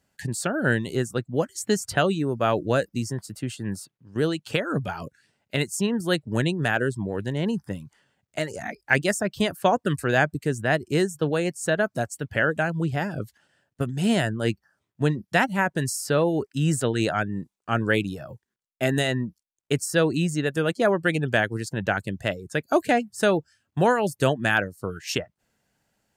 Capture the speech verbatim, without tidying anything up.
concern is like, what does this tell you about what these institutions really care about? And it seems like winning matters more than anything. And I, I guess I can't fault them for that because that is the way it's set up. That's the paradigm we have. But man, like when that happens so easily on, on radio, and then it's so easy that they're like, yeah, we're bringing him back. We're just going to dock him pay. It's like, okay, so morals don't matter for shit.